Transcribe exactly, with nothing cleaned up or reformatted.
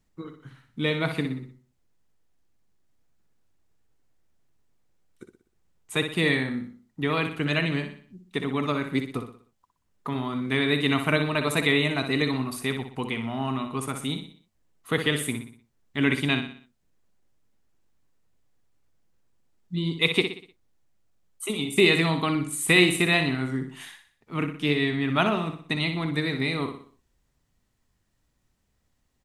La imagen. ¿Sabes que yo el primer anime que recuerdo haber visto, como en D V D, que no fuera como una cosa que veía en la tele, como no sé, pues Pokémon o cosas así, fue Hellsing, el original. Y es que, sí, sí, así como con seis siete años, así. Porque mi hermano tenía como el D V D o...